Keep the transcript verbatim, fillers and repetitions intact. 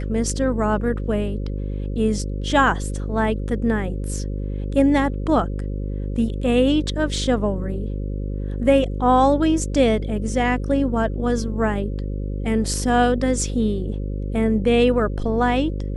Mister Robert Wade is just like the knights in that book, The Age of Chivalry. They always did exactly what was right, and so does he, and they were polite